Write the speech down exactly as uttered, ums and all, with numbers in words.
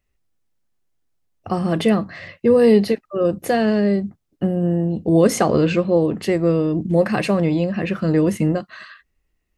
啊，这样，因为这个在嗯我小的时候，这个摩卡少女樱还是很流行的。